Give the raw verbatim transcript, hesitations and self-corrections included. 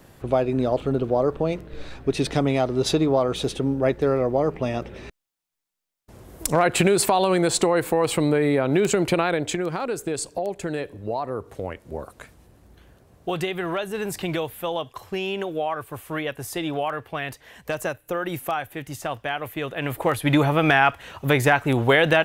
providing the alternative water point, which is coming out of the city water system right there at our water plant. All right, Chanu following this story for us from the uh, newsroom tonight. And Chanu, how does this alternate water point work? Well, David, residents can go fill up clean water for free at the city water plant. That's at thirty-five fifty South Battlefield. And of course, we do have a map of exactly where that